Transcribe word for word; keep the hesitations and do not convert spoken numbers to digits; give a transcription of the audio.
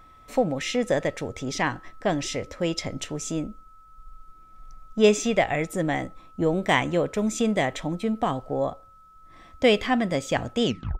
父母失责的主题上更是推陈出新。耶西的儿子们勇敢又忠心地从军报国，对他们的小弟